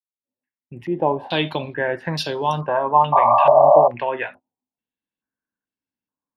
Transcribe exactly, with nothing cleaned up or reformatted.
唔知道西貢嘅清水灣第一灣泳灘多唔多人